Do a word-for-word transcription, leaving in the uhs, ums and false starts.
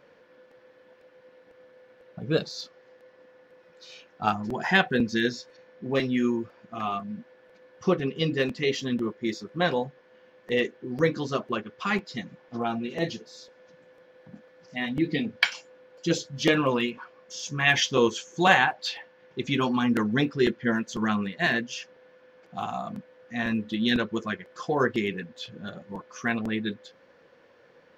like this. Uh, what happens is when you um, put an indentation into a piece of metal, it wrinkles up like a pie tin around the edges. And you can just generally smash those flat if you don't mind a wrinkly appearance around the edge, um, and you end up with like a corrugated uh, or crenellated